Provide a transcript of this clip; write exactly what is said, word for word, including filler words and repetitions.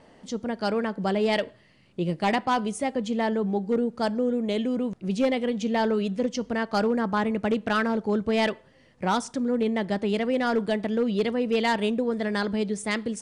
చొప్పున కరోనాకు బలయ్యారు. ఇక కడప, విశాఖ జిల్లాలో ముగ్గురు, కర్నూలు, నెల్లూరు, విజయనగరం జిల్లాలో ఇద్దరు చొప్పున కరోనా బారిన పడి ప్రాణాలు కోల్పోయారు. రాష్ట్రంలో నిన్న గత ఇరవై నాలుగు గంటల్లో ఇరవై వేల రెండు వందల నలభై ఐదు శాంపిల్స్